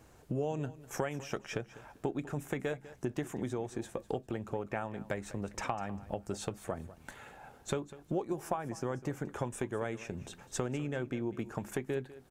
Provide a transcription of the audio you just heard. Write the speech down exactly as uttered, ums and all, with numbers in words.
one frame structure, but we configure the different resources for uplink or downlink based on the time of the subframe. So what you'll find is there are different configurations. So an E N O B will be configured